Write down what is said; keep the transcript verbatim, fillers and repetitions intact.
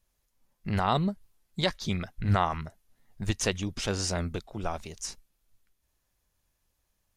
Nam? Jakim nam? Wycedził przez zęby kulawiec.